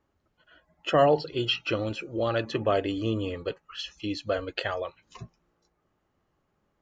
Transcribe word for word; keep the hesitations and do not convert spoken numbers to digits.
Charles H. Jones wanted to buy the Union but was refused by McCallum.